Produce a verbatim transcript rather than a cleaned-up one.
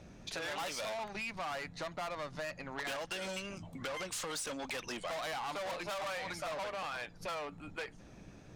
I saw Levi jump out of a vent and react. Building, building first, and we'll get Levi. Oh yeah, I'm so, holding, so, I'm wait, holding so hold on. So the.